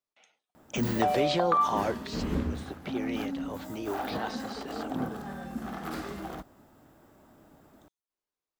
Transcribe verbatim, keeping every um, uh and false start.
In the visual arts, it was the period of Neoclassicism.